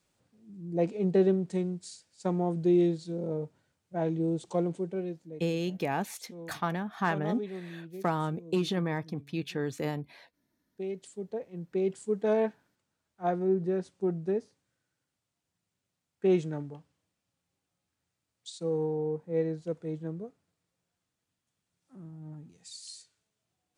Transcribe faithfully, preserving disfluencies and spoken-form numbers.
like interim things, some of these uh, values. Column footer is like A that. guest, So Kana for now Hyman we don't need it, from so we Asian can just American delete it. Futures. And Page footer, in page footer I will just put this page number. So here is the page number. Uh, yes.